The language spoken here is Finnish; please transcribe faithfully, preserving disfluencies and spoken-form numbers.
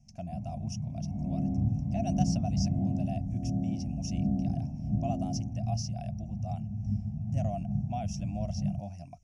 kaneataan uskovaiset nuoret. Käydään tässä välissä kuuntelee yksi biisi musiikkia ja palataan sitten asiaan ja puhutaan Teron Maysle Morsian ohjelma.